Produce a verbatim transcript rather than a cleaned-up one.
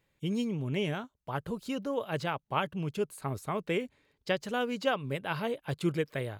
ᱤᱧᱤᱧ ᱢᱚᱱᱮᱭᱟ ᱯᱟᱴᱷᱚᱠᱤᱭᱟᱹ ᱫᱚ ᱟᱡᱟᱜ ᱯᱟᱴᱷ ᱢᱩᱪᱟᱹᱫ ᱥᱟᱶ ᱥᱟᱶᱛᱮ ᱪᱟᱪᱟᱞᱟᱣᱤᱡᱟᱜ ᱢᱮᱫᱦᱟᱭ ᱟᱹᱪᱩᱨ ᱞᱮᱫ ᱛᱟᱭᱟ ᱾